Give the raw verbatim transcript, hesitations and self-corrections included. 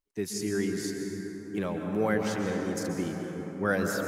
this series, you know, more interesting than it needs to be. Whereas